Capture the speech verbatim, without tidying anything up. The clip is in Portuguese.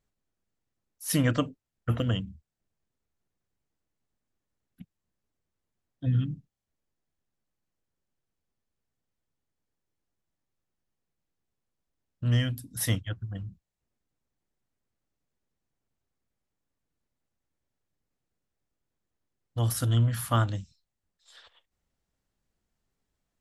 Sim, eu, tô, eu também. Uhum. Meu, sim, eu também. Nossa, nem me fale.